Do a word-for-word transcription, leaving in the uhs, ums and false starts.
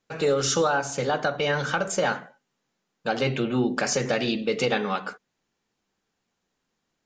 Parte osoa zelatapean jartzea? Galdetu du kazetari beteranoak.